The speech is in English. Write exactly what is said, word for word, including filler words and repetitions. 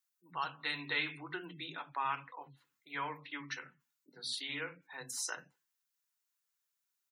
but then they wouldn't be a part of your future, the seer had said.